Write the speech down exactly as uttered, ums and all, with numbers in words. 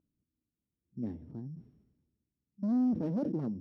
Ngài phán: ngươi phải hết lòng